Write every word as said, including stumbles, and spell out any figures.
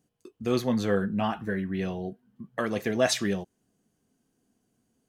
those ones are not very real, or like they're less real.